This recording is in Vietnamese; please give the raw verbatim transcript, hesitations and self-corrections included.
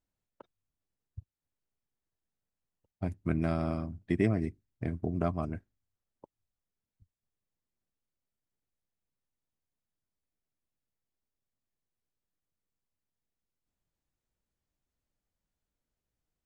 Thôi, mình ờ, đi tiếp hay gì? Em cũng đỡ mệt rồi.